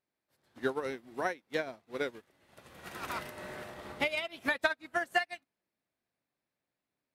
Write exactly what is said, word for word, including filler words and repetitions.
You're right, right, yeah, whatever. Hey, Andy, can I talk to you for a second?